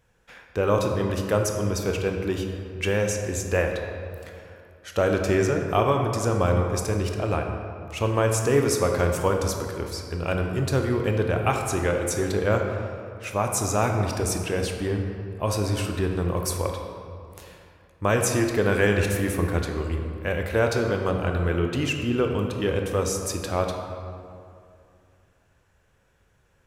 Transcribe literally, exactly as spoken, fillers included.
Der lautet nämlich ganz unmissverständlich: Jazz is dead. Steile These, aber mit dieser Meinung ist er nicht allein. Schon Miles Davis war kein Freund des Begriffs. In einem Interview Ende der achtziger erzählte er, Schwarze sagen nicht, dass sie Jazz spielen, außer sie studierten in Oxford. Miles hielt generell nicht viel von Kategorien. Er erklärte, wenn man eine Melodie spiele und ihr etwas, Zitat,